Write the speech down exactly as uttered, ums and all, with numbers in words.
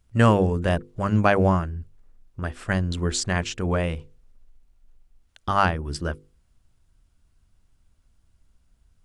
Know that one by one my friends were snatched away. I was left